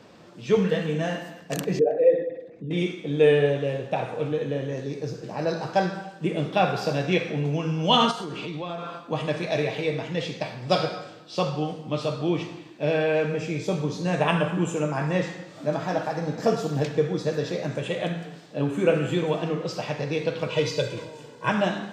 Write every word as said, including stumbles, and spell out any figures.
جملة من الإجراءات على الأقل لإنقاذ الصناديق ونواصلوا الحوار وإحنا في أريحية، ما إحناش تحت ضغط صبوا ما صبوش، آه مش يصبوا سناد عندنا فلوس ولا ما عندناش، لما حالة قاعدين نتخلصوا من هالكابوس هذا شيئا فشيئا، وفيرا نزير وأن الإصلاحات هذه تدخل حيز التنفيذ. عندنا